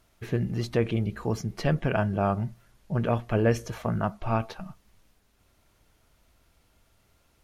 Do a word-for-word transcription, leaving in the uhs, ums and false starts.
Hier befinden sich dagegen die großen Tempelanlagen und auch Paläste von Napata.